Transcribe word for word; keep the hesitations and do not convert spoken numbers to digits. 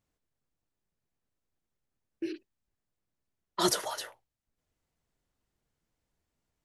맞아, 맞아.